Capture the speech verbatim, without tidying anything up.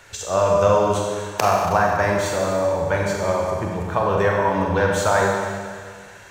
Of those uh, black banks uh, or banks uh, for people of color there on the website.